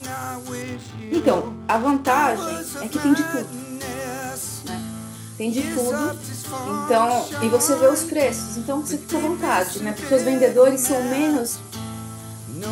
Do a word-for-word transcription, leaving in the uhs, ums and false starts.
Então, a vantagem é que tem de tudo, né? Tem de tudo, então, e você vê os preços, então você fica à vontade, né? Porque os vendedores são menos